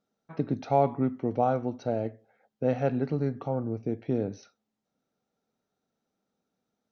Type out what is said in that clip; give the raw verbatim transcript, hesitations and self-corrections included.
Despite the guitar group Revival tag, they had little in common with their peers.